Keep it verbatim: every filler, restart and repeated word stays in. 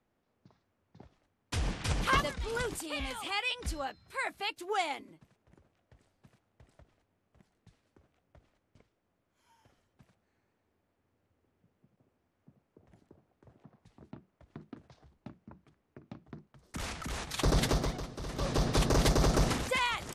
The blue team is heading to a perfect win!